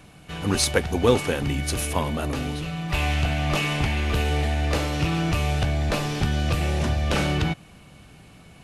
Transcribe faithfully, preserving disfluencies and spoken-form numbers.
and respect the welfare needs of farm animals.